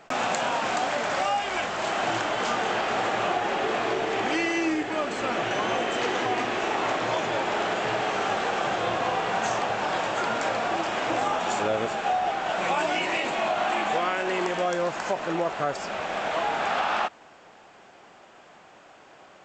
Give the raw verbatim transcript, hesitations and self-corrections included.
Fucking workhorse.